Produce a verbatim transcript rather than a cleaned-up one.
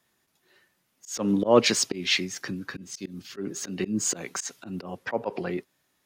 Some larger species can consume fruits and insects and are probably